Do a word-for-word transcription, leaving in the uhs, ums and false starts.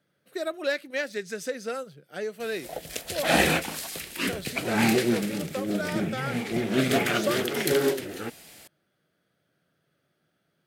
Porque era moleque mesmo, tinha dezesseis anos. Aí eu falei, pô, meu filho tá, tá, tá. Só que